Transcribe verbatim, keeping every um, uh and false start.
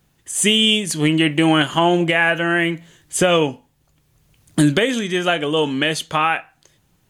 seeds when you're doing home gathering. So it's basically just like a little mesh pot.